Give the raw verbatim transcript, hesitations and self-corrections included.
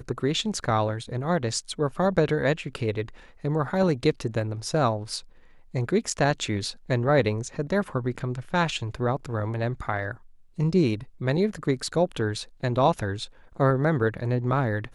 the Grecian scholars and artists were far better educated and more highly gifted than themselves, and Greek statues and writings had therefore become the fashion throughout the Roman Empire. Indeed, many of the Greek sculptors and authors are remembered and admired